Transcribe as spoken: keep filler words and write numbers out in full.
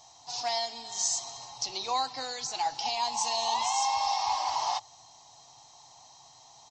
Friends, to New Yorkers and Arkansans.